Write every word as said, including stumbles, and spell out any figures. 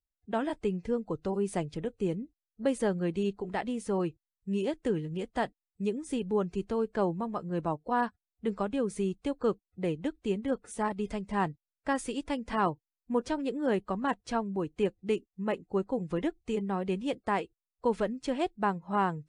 Đó là tình thương của tôi dành cho Đức Tiến. Bây giờ người đi cũng đã đi rồi, nghĩa tử là nghĩa tận, những gì buồn thì tôi cầu mong mọi người bỏ qua, đừng có điều gì tiêu cực để Đức Tiến được ra đi thanh thản. Ca sĩ Thanh Thảo, một trong những người có mặt trong buổi tiệc định mệnh cuối cùng với Đức Tiến nói đến hiện tại, cô vẫn chưa hết bàng hoàng